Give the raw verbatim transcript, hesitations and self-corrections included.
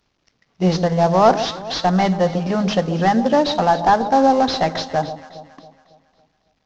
Des de llavors s'emet de dilluns a divendres a la tarda de La Sexta.